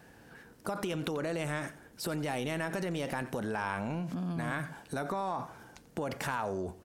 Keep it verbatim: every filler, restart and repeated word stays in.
ก็เตรียมตัวได้เลยฮะส่วนใหญ่เนี่ยนะก็จะมีอาการปวดหลังนะแล้วก็ปวดเข่า